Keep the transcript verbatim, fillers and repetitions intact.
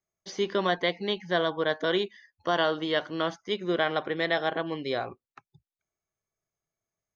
Exercí com a tècnic de laboratori per al diagnòstic durant la Primera Guerra Mundial.